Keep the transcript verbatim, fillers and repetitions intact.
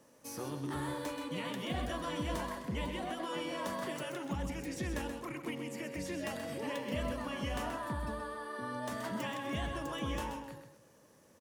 Особна, няведамая, няведамая, перарваць гэты шлях, прыпыніць гэты шлях, няведамая.